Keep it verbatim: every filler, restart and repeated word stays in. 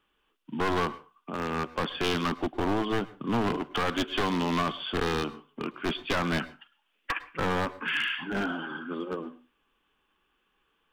было э, посеяно кукурузы. Ну, традиционно у нас э, крестьяне э, э,